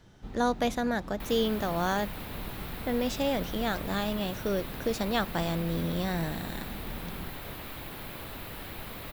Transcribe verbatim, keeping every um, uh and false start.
เราไปสมัครก็จริงแต่ว่ามันไม่ใช่อย่างที่อยากได้ไงคือคือฉันอยากไปอันนี้อ่ะ